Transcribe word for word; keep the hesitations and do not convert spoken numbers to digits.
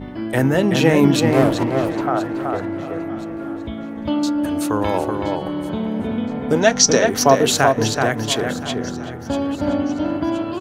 And then James, James knows and for all. For all. The next day, the next Father day, sat in his deck chair. chair.